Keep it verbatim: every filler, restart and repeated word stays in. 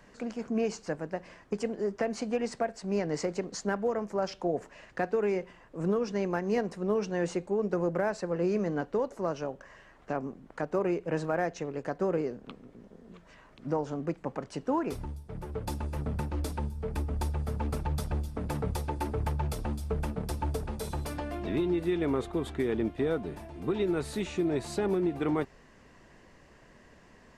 Нескольких месяцев это, этим, там сидели спортсмены с этим с набором флажков, которые в нужный момент, в нужную секунду выбрасывали именно тот флажок, там, который разворачивали, который должен быть по партитуре. Две недели Московской Олимпиады были насыщены самыми драматичными.